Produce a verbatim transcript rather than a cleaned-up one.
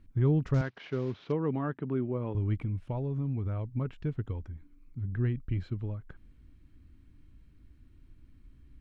The old tracks show so remarkably well that we can follow them without much difficulty. A great piece of luck.